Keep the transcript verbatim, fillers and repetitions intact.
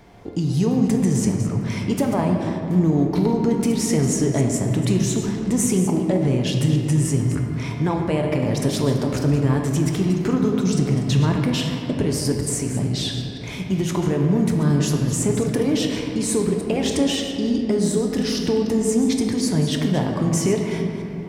e um de dezembro. E também no Clube Tirsense em Santo Tirso, de cinco a dez de dezembro. Não perca esta excelente oportunidade de adquirir produtos de grandes marcas a preços apetecíveis. E descubra muito mais sobre o Setor três e sobre estas e as outras todas instituições que dá a conhecer